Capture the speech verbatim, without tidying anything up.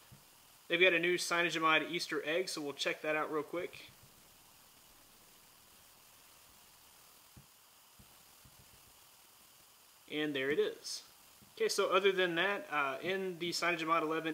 They've got a new Cyanogomide Easter egg, so we'll check that out real quick. And there it is. Okay, so other than that, uh, in the Cyanogomide eleven